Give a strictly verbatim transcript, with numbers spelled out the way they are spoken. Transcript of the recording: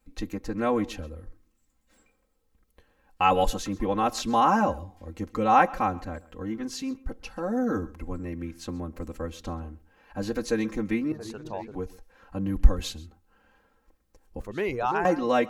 to get to know each other. I've also seen people not smile or give good eye contact or even seem perturbed when they meet someone for the first time, as if it's an inconvenience to talk with a new person. Well, for me, I like